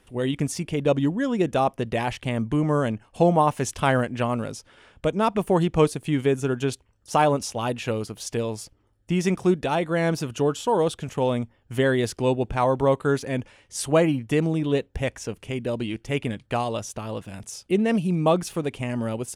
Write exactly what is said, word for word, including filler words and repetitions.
where you can see K W really adopt the dashcam boomer and home office tyrant genres, but not before he posts a few vids that are just silent slideshows of stills. These include diagrams of George Soros controlling various global power brokers and sweaty, dimly lit pics of K W taken at gala-style events. In them, he mugs for the camera with